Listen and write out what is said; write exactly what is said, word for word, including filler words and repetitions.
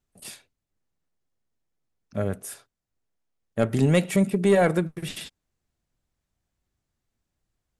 Evet. Ya bilmek çünkü bir yerde bir